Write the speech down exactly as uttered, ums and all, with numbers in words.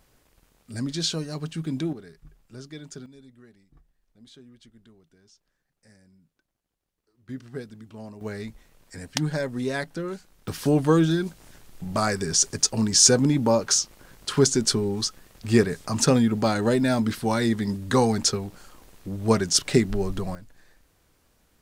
let me just show y'all what you can do with it. Let's get into the nitty gritty. Let me show you what you can do with this, and be prepared to be blown away. And if you have Reactor, the full version, buy this. It's only seventy bucks. Twisted Tools, get it. I'm telling you to buy it right now before I even go into what it's capable of doing.